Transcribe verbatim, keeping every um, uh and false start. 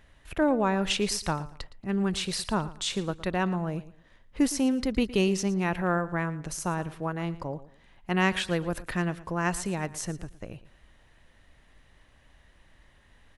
After a while she stopped, and when she stopped she looked at Emily, who seemed to be gazing at her around the side of one ankle, and actually with a kind of glassy-eyed sympathy.